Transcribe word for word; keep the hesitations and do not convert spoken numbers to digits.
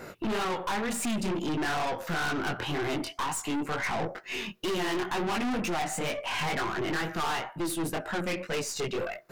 You know, I received an email from a parent asking for help, and I want to address it head on, and I thought this was the perfect place to do it.